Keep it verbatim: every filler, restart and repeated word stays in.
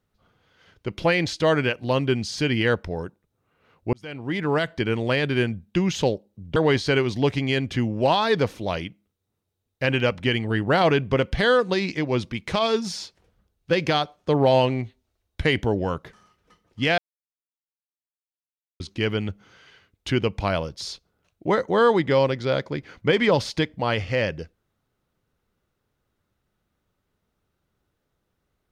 The plane started at London City Airport, was then redirected and landed in Düsseldorf. Airways said it was looking into why the flight ended up getting rerouted, but apparently it was because they got the wrong paperwork. Yeah, it was given to the pilots. Where where are we going exactly? Maybe I'll stick my head